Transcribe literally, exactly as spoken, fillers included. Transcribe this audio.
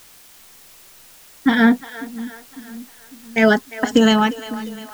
Heeh. Lewat, pasti lewat.